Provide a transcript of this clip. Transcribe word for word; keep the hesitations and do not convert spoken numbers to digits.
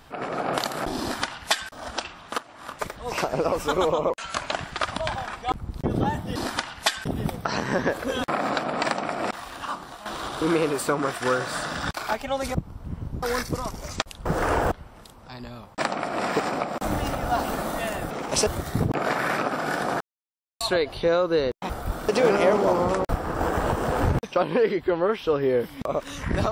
That was a roll. We made it so much worse. I can only get one foot off. I know. I said straight killed it. They're doing air wall. Trying to make a commercial here. No.